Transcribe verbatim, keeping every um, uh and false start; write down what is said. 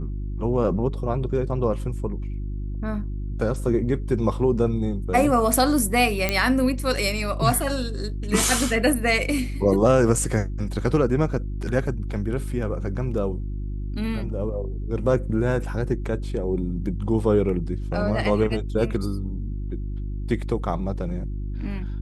هو بدخل عنده كده لقيت عنده ألفين فولور. اه. انت يا اسطى جبت المخلوق ده منين فاهم؟ ايوه، وصل له ازاي يعني؟ عنده مية فول يعني، وصل لحد زي ده ازاي؟ والله بس كانت تريكاته القديمه كانت اللي هي كانت كان بيرف فيها بقى، كانت جامده قوي. امم. جامده قوي قوي، غير بقى اللي هي الحاجات الكاتشي او اللي بتجو فايرال دي اه، فاهمه، لا اللي هو بيعمل الحاجات دي تراك مش. ال- التيك توك عامه يعني. امم.